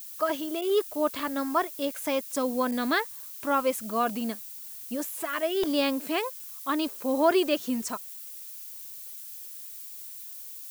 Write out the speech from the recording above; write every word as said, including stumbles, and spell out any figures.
कहिल्यै कोठा नम्बर एक सय चौवन्नमा प्रवेश गर्दिनँ। यो साह्रै ल्याङफ्याङ अनि फोहोरी देखिन्छ।